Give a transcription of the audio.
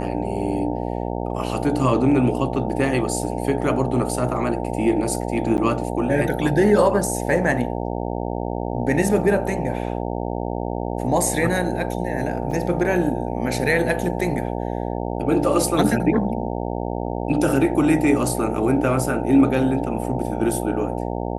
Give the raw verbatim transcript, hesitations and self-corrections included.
يعني حاططها ضمن المخطط بتاعي، بس الفكرة برضو نفسها اتعملت كتير، ناس كتير دلوقتي في كل هي حتة. تقليديه اه، بس فاهم يعني بنسبه كبيره بتنجح. في مصر هنا الاكل لا، بنسبه كبيره المشاريع الاكل بتنجح. طب انت اصلا عندك خريج، برضه. انت خريج كلية ايه اصلا، او انت مثلا ايه المجال اللي انت المفروض بتدرسه دلوقتي؟